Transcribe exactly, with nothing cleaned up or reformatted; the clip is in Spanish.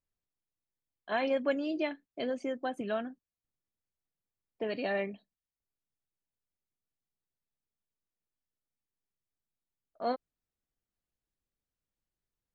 Ay, es buenilla. Esa sí es vacilona. Debería verla. Oh,